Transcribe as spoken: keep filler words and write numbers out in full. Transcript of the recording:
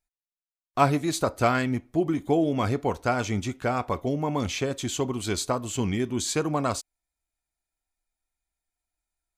A revista Time publicou uma reportagem de capa com uma manchete sobre os Estados Unidos ser uma nação